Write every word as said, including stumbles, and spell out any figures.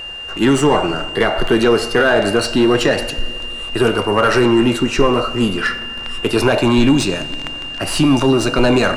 Иллюзорно. Тряпка то и дело стирает с доски его части. И только по выражению лиц ученых видишь. Эти знаки не иллюзия, а символы закономерности.